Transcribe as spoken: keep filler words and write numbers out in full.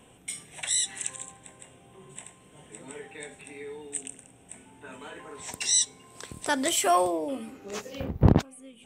Tá, deixa eu...